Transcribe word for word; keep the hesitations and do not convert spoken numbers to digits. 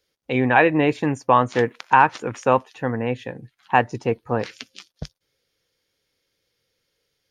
A United Nations-sponsored "Acts of Self-Determination" had to take place.